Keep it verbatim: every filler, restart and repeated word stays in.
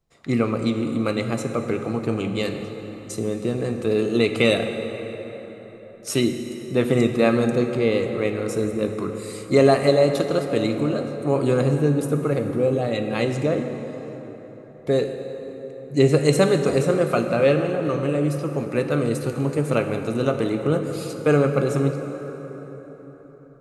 Y, lo, ma- y, y maneja ese papel como que muy bien, ¿sí me entiende? Entonces le queda. Sí, definitivamente que Reynolds es Deadpool. Y él ha, él ha hecho otras películas. Como- yo no sé si te has visto, por ejemplo, de la de Nice Guy. Pero esa, esa, me, to- esa me falta vérmela, no me la he visto completa, me he visto como que fragmentos de la película. Pero me parece muy